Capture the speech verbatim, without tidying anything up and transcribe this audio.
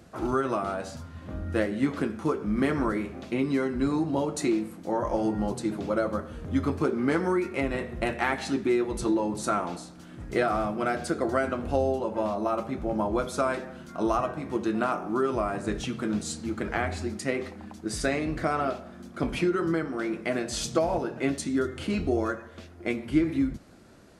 realize that you can put memory in your new motif or old motif or whatever. You can put memory in it and actually be able to load sounds. Uh, when I took a random poll of uh, a lot of people on my website, a lot of people did not realize that you can you can actually take the same kind of computer memory and install it into your keyboard and give you